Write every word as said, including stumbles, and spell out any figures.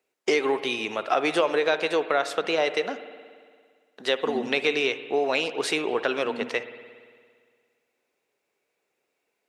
एक रोटी की कीमत। अभी जो अमेरिका के जो उपराष्ट्रपति आए थे ना जयपुर घूमने के लिए, वो वहीं उसी होटल में रुके थे।